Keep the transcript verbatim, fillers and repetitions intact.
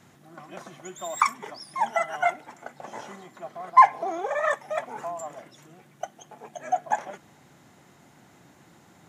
Là, si je veux le tasser, je reprends en haut, je suis mes flotteurs en haut, je pars en là-dessus.